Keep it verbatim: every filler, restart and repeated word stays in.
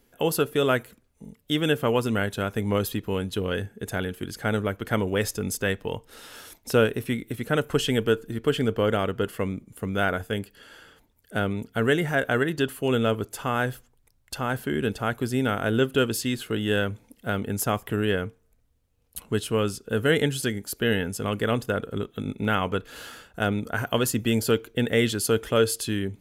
I also feel like even if I wasn't married to her, I think most people enjoy Italian food. It's kind of like become a Western staple. So if you if you're kind of pushing a bit, if you're pushing the boat out a bit from from that, I think um, I really had I really did fall in love with Thai Thai food and Thai cuisine. I, I lived overseas for a year um, in South Korea, which was a very interesting experience, and I'll get onto that now. But um, obviously, being so in Asia, so close to